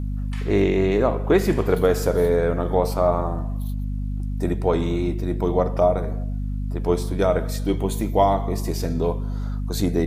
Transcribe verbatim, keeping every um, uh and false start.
E no, questi potrebbe essere una cosa, te li puoi, te li puoi guardare, te li puoi studiare, questi due posti qua, questi essendo così dei